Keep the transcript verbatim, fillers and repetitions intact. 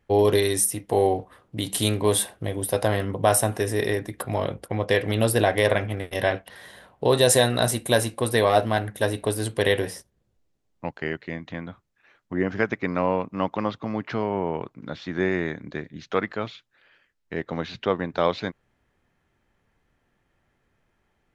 tipo vikingos, me gusta también bastante ese, eh, de como, como términos de la guerra en general, o ya sean así clásicos de Batman, clásicos de superhéroes. Ok, ok, entiendo. Muy bien, fíjate que no, no conozco mucho así de, de históricos, eh, como dices tú, ambientados